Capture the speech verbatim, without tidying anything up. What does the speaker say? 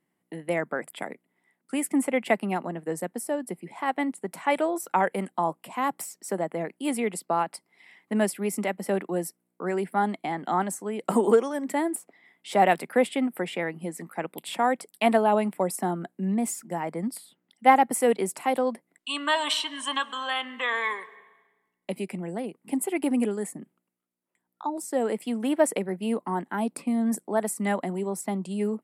their birth chart. Please consider checking out one of those episodes if you haven't. The titles are in all caps so that they're easier to spot. The most recent episode was really fun and honestly a little intense. Shout out to Christian for sharing his incredible chart and allowing for some misguidance. That episode is titled Emotions in a Blender. If you can relate, consider giving it a listen. Also, if you leave us a review on iTunes, let us know and we will send you